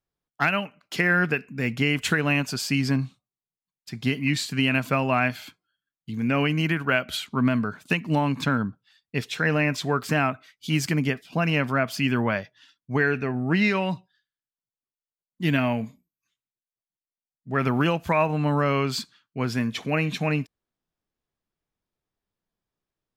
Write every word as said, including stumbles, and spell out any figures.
I don't care that they gave Trey Lance a season to get used to the N F L life, even though he needed reps. Remember, think long term. If Trey Lance works out, he's going to get plenty of reps either way. Where the real, you know, where the real problem arose was in twenty twenty.